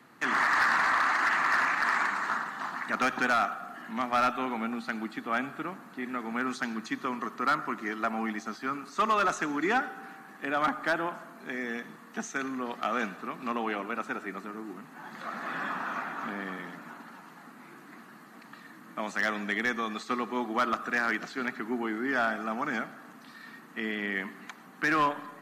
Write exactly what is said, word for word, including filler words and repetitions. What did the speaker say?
Y a todo esto era más barato comer un sanguchito adentro que irnos a comer un sanguchito a un restaurante, porque la movilización solo de la seguridad era más caro eh, que hacerlo adentro. No lo voy a volver a hacer así, no se preocupen. Eh, vamos a sacar un decreto donde solo puedo ocupar las tres habitaciones que ocupo hoy día en La Moneda. Eh, pero